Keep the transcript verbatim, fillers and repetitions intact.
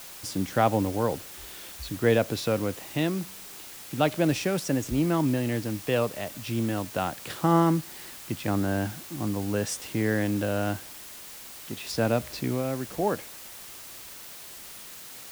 and travel in the world. It's a great episode with him. If you'd like to be on the show, send us an email, millionaires unveiled at gmail dot com. Get you on the on the list here and uh, get you set up to uh, record.